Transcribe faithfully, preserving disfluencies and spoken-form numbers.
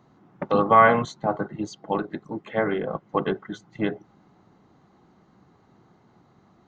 Irvine started his political career for the Christian.